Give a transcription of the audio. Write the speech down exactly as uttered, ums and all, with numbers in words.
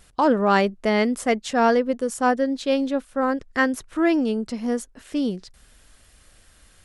"All right then," said Charlie with a sudden change of front and springing to his feet.